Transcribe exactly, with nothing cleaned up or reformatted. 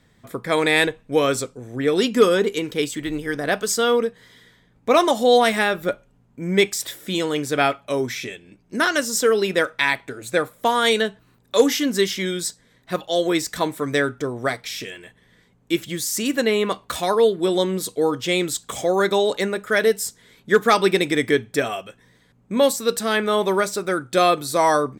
for Conan was really good, in case you didn't hear that episode. But on the whole, I have mixed feelings about Ocean. Not necessarily their actors. They're fine. Ocean's issues have always come from their direction. If you see the name Carl Willems or James Corrigal in the credits, you're probably going to get a good dub. Most of the time, though, the rest of their dubs are